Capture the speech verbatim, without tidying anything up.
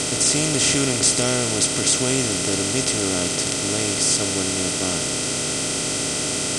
It seemed the shooting star was persuaded that a meteorite lay somewhere nearby.